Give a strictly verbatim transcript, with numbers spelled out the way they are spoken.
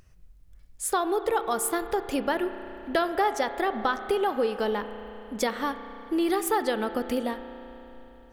ସମୁଦ୍ର ଅଶାନ୍ତ ଥିବାରୁ ଡଙ୍ଗା ଯାତ୍ରା ବାତିଲ ହୋଇଗଲା, ଯାହା ନିରାଶାଜନକ ଥିଲା।